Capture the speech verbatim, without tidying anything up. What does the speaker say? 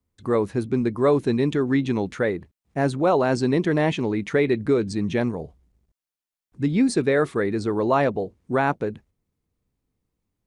growth has been the growth in inter-regional trade, as well as in internationally traded goods in general. The use of air freight is a reliable, rapid,